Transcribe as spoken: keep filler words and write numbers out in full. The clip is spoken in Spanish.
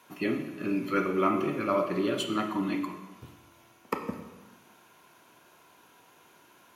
El redoblante de la batería suena con eco.